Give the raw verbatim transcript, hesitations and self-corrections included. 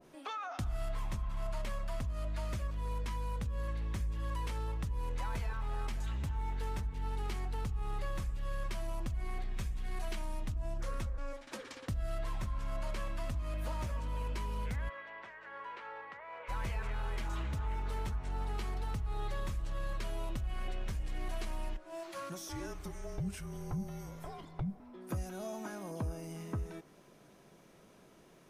Lo siento mucho, pero me voy.